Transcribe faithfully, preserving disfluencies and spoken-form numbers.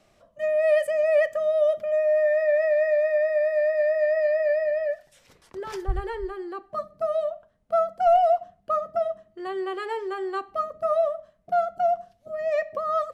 La la la la la, partout, partout, oui, partout.